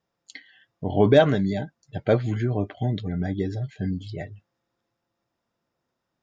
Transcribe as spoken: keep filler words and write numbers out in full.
Robert Namias n'a pas voulu reprendre le magasin familial.